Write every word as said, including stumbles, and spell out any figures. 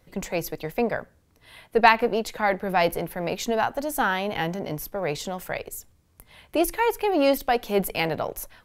you can trace with your finger. The back of each card provides information about the design and an inspirational phrase. These cards can be used by kids and adults.